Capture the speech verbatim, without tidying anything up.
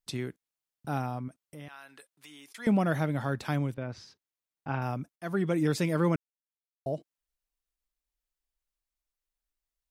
Institute. Um, and the three and one are having a hard time with this. Um, everybody, you're saying everyone